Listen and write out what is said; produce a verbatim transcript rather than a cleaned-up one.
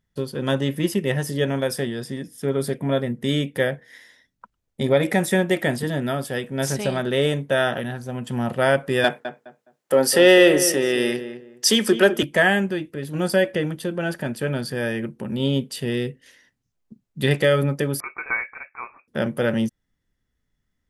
Entonces es más difícil y esa sí yo no la sé, yo sí solo sé como la lentica. Igual hay canciones de canciones, ¿no? O sea, hay una salsa más Sí. lenta, hay una salsa mucho más rápida. Entonces, eh, sí, fui practicando y pues uno sabe que hay muchas buenas canciones, o sea, de Grupo Nietzsche. Yo sé que a vos no te gustan, para mí